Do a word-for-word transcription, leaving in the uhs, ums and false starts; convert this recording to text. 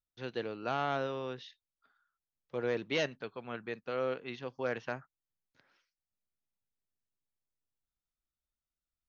cosas de los lados, por el viento, como el viento hizo fuerza.